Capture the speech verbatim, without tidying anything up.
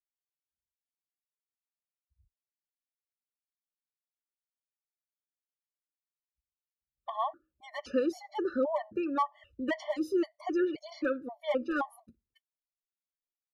啊，你的程序真的很稳定吗？你的程序它就是一成不变这样子